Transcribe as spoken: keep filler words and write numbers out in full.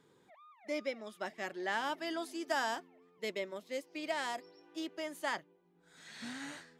Debemos bajar la velocidad, debemos respirar y pensar.